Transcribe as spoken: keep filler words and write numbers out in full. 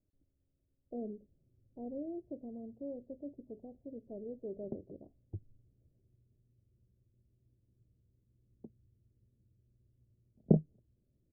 ال برای شکمانچه سه تا کیف و کفش روسری جدا بگیرم.